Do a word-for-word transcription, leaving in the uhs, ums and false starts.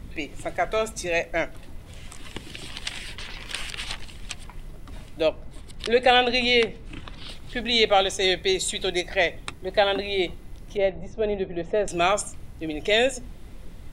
P cent quatorze tiret un. Donc, le calendrier publié par le C E P suite au décret, le calendrier qui est disponible depuis le seize mars deux mille quinze,